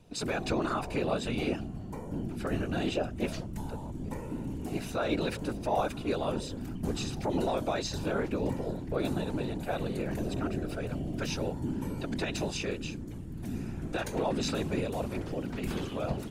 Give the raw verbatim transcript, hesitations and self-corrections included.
It's about two and a half kilos a year for Indonesia. If if they lift to five kilos, which is from a low base is very doable, we're going to need a million cattle a year in this country to feed them, for sure. The potential is huge. That will obviously be a lot of imported beef as well.